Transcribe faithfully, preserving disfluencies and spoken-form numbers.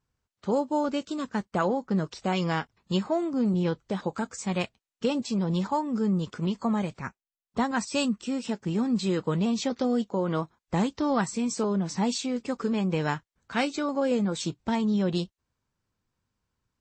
逃亡できなかった多くの機体が日本軍によって捕獲され、現地の日本軍に組み込まれた。だがせんきゅうひゃくよんじゅうごねん初頭以降の大東亜戦争の最終局面では、海上護衛の失敗により、